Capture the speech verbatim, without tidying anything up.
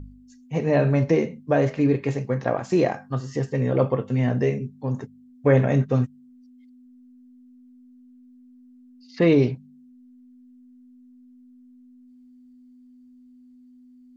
generalmente va a describir que se encuentra vacía. No sé si has tenido la oportunidad de encontrar. Bueno, entonces, sí,